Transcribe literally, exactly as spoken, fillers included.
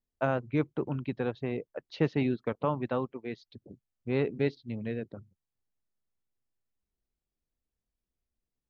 Gift उनकी तरफ से अच्छे से यूज करता हूँ विदाउट वेस्ट। वे, वेस्ट नहीं होने देता।